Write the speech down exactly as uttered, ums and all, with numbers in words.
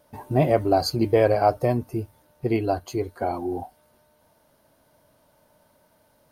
Ne eblas libere atenti pri la ĉirkaŭo.